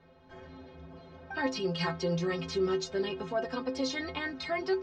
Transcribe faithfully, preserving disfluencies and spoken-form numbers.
Our team captain drank too much the night before the competition and turned up